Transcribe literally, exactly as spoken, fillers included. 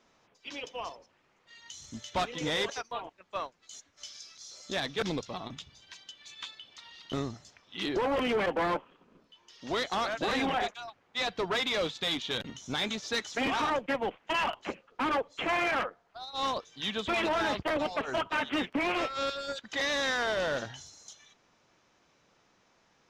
Give me the phone. You fucking ape. The phone. The phone. Yeah, give him the phone. Uh, you. Where were you at, bro? Where, uh, where you at? Be at the radio station. ninety-six. Man, I don't give a fuck. I don't care. Well, you just want to understand what the fuck I just did? I don't care.